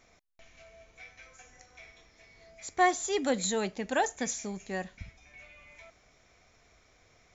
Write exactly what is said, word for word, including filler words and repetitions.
спасибо джой ты просто супер